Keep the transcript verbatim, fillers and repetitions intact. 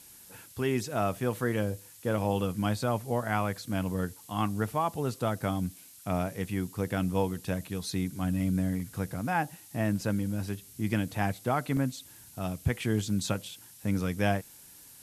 please uh, feel free to get a hold of myself or Alex Mandelberg on Riffopolis dot com. Uh, if you click on Vulgar Tech, you'll see my name there. You can click on that and send me a message. You can attach documents, uh, pictures, and such things like that.